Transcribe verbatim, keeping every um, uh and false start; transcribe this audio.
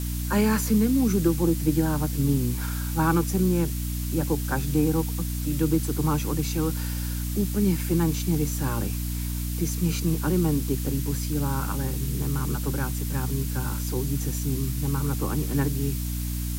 A já si nemůžu dovolit vydělávat míň. Vánoce mě, jako každý rok od té doby, co Tomáš odešel, úplně finančně vysály. Ty směšný alimenty, který posílá, ale nemám na to brát si právníka a soudit se s ním, nemám na to ani energii.